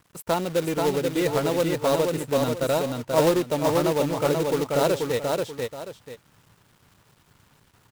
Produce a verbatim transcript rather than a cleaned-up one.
ಸ್ಥಾನದಲ್ಲಿರುವವರಿಗೆ ಹಣವನ್ನು ಪಾವತಿಸಿದ ನಂತರ ಅವರು ತಮ್ಮ ಹಣವನ್ನು ಕಳೆದುಕೊಳ್ಳುತ್ತಾರಷ್ಟೇ.